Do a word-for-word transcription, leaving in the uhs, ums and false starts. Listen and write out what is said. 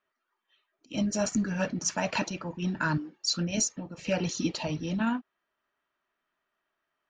Die Insassen gehörten zwei Kategorien an: zunächst nur gefährliche Italiener.